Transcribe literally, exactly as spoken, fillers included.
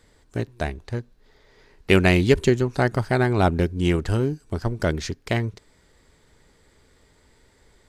với tàn thức. Điều này giúp cho chúng ta có khả năng làm được nhiều thứ mà không cần sự can thiệp.